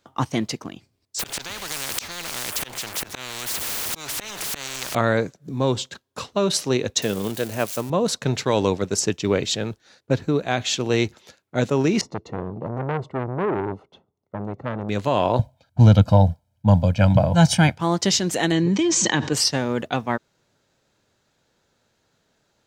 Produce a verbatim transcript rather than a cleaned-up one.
authentically. So today we're going to turn our attention to those who think they are most closely attuned and have the most control over the situation, but who actually are the least attuned and the most removed from the economy of all, political mumbo-jumbo. That's right, politicians. And in this episode of our